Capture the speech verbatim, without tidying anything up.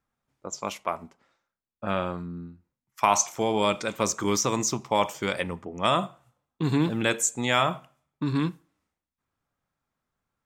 Das war spannend. Ähm, fast forward, etwas größeren Support für Enno Bunger mhm. im letzten Jahr. Mhm.